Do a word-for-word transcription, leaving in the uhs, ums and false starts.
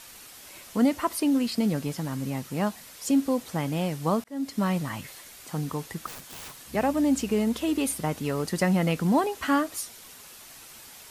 오늘 팝스 잉글리시는 여기에서 마무리하고요. Simple Plan의 Welcome to My Life 전곡 듣고 올게요. 여러분은 지금 케이비에스 라디오 조정현의 Good Morning Pops